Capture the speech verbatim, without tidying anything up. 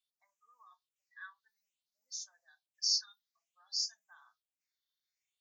and grew up in Albany, Minnesota, the son of Russ and Bob.